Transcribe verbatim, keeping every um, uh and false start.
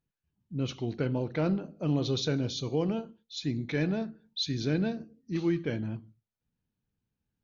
N'escoltem el cant en les escenes segona, cinquena, sisena i vuitena.